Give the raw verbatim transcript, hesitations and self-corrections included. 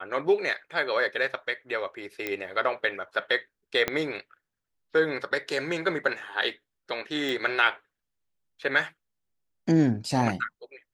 โน้ตบุ๊กเนี่ยถ้าเกิดว่าอยากจะได้สเปคเดียวกับ พี ซี เนี่ยก็ต้องเป็นแบบสเปคเกมมิ่งซึ่งสเปคเกมมิ่งก็มีปัญหาอีกตรงที่มันหนักใช่ไหมอืมพอใช่มันหนักปุ๊บเนี่ย